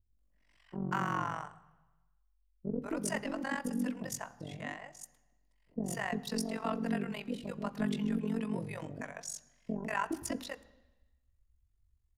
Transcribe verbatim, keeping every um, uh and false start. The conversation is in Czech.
A v roce devatenáct set sedmdesát šest se přestěhoval teda do nejvyššího patra činžovního domu v Yonkers. Krátce před